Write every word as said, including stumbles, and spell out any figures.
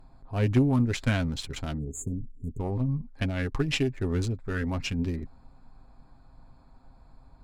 I do understand, Mister Samuelson, he told him, and I appreciate your visit very much indeed.